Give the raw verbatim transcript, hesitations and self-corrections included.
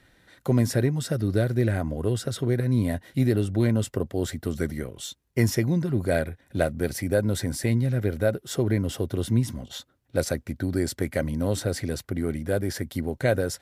comenzaremos a dudar de la amorosa soberanía y de los buenos propósitos de Dios. En segundo lugar, la adversidad nos enseña la verdad sobre nosotros mismos. Las actitudes pecaminosas y las prioridades equivocadas